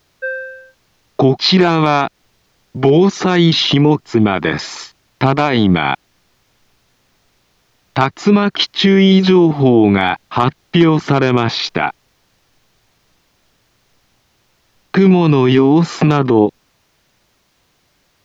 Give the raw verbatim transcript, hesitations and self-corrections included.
こちらは防災下妻です。ただいま竜巻注意情報が発表されました。雲の様子など